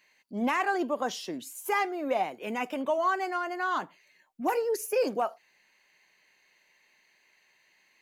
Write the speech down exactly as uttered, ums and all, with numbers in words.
Natalie Brochu, Samuel, and I can go on and on and on. What are you seeing? Well,